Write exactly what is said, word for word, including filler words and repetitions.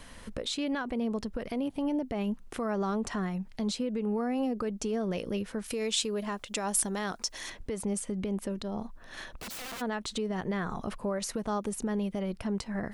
But she had not been able to put anything in the bank for a long time, and she had been worrying a good deal lately for fear she would have to draw some out. Business had been so dull. But she did not have to do that now, of course, with all this money that had come to her.